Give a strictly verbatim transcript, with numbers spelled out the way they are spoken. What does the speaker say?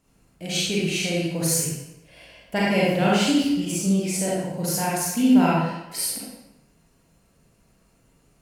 ještě vyšší kosy. Také v dalších písních se o kosách zpívá.